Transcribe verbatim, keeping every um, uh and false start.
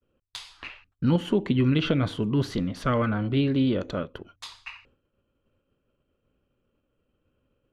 Nusu ukijumlisha na sudusi ni sawa na mbili ya tatu.